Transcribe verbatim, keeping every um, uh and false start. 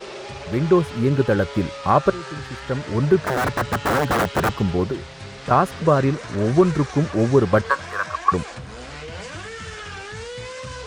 Windows இயங்குதளத்தில் operating system ஒன்றுக்கு மேற்பட்ட பலகைகளை திறக்கும் போது டாஸ்க் பாரில் ஒவ்வொன்றுக்கும் ஒவ்வொரு பட்டன் திறக்கப்படும்.